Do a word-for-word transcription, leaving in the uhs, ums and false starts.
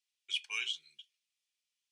was poisoned.